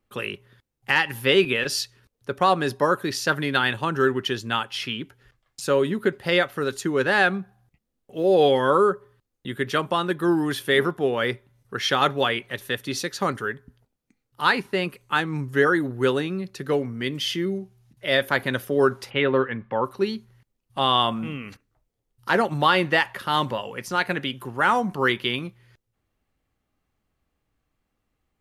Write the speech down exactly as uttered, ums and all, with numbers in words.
at Vegas. The problem is Barkley's seventy-nine hundred, which is not cheap. So you could pay up for the two of them, or you could jump on the Guru's favorite boy, Rachaad White, at fifty-six hundred. I think I'm very willing to go Minshew if I can afford Taylor and Barkley. Um, mm. I don't mind that combo. It's not going to be groundbreaking.